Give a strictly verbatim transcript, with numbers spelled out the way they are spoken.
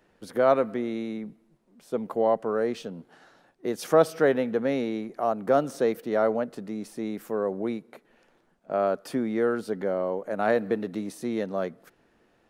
There's got to be some cooperation. It's frustrating to me on gun safety. I went to D C for a week uh, two years ago, and I hadn't been to D C in like